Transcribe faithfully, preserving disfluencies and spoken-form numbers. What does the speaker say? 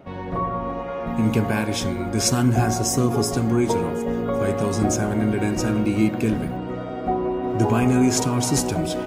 In comparison, the Sun has a surface temperature of five thousand seven hundred seventy-eight Kelvin. The binary star systems